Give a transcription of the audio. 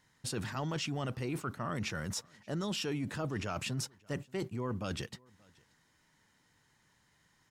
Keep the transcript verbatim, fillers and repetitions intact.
of how much you want to pay for car insurance, and they'll show you coverage options that fit your budget.